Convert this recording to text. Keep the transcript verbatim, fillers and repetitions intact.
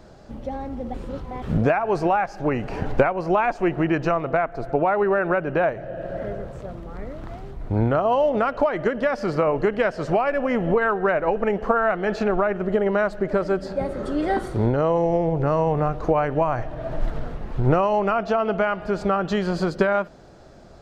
John the Baptist. That was last week. That was last week we did John the Baptist. But why are we wearing red today? Because it's a martyr day? No, not quite. Good guesses though. Good guesses. Why do we wear red? Opening prayer, I mentioned it right at the beginning of Mass because it's... Death of Jesus? No, no, not quite. Why? No, not John the Baptist, not Jesus' death.